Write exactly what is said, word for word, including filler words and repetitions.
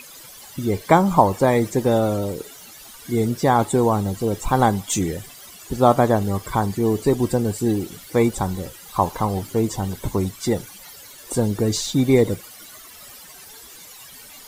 也刚好在这个连假追完了这个贪婪诀，不知道大家有没有看，就这部真的是非常的好看，我非常的推荐整个系列的